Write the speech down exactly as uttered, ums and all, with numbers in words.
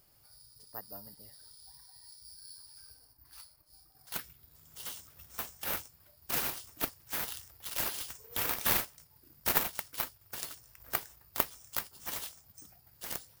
cepat banget ya.